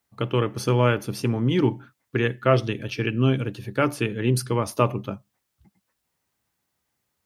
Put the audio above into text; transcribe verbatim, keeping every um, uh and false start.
который посылается всему миру при каждой очередной ратификации Римского статута.